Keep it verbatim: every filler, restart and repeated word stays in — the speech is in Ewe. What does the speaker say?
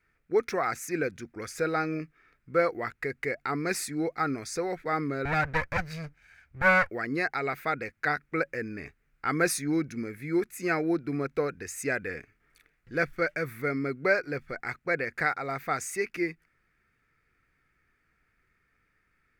Wotrɔ asi le dukplɔse la ŋu be wòakeke ame siwo anɔ sewoƒea me la ɖe edzi be wòanye alafa ɖeka kple ene, ame siwo dumeviwo tia wo dometɔ ɖe sia ɖe. Le ƒe eve megbe le ƒe akpe ɖeka alafa asieke